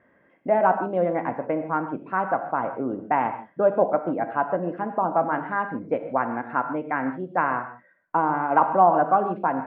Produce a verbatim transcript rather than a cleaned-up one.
ได้รับอีเมลยังไงอาจจะเป็นความผิดพลาดจากฝ่ายอื่นแต่โดยปกติอะครับจะมีขั้นตอนประมาณ ห้าถึงเจ็ด วันนะครับในการที่จะรับรองแล้วก็รีฟัน